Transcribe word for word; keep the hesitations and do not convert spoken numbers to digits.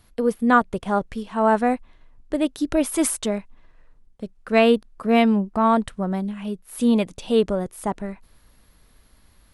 It was not the Kelpie, however, but the keeper's sister, the great, grim, gaunt woman I had seen at the table at supper.